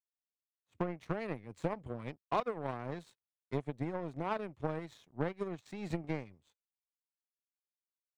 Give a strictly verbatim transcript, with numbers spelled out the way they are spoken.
spring training at some point. Otherwise, if a deal is not in place, regular season games.